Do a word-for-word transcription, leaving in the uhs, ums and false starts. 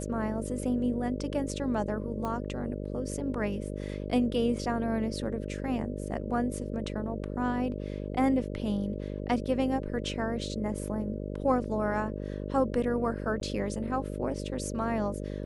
smiles as Amy leant against her mother, who locked her in a close embrace and gazed on her in a sort of trance, at once of maternal pride and of pain, at giving up her cherished nestling. Poor Laura! How bitter were her tears, and how forced her smiles,